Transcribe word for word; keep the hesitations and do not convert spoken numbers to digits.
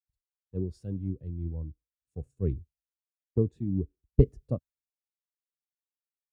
they will send you a new one for free. Go to bit dot